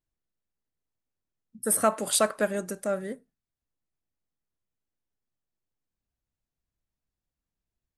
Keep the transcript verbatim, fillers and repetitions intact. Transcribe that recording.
Ce sera pour chaque période de ta vie.